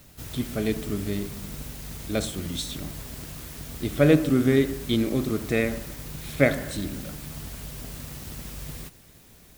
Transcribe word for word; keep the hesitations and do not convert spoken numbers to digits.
qu'il fallait trouver la solution. Il fallait trouver une autre terre fertile.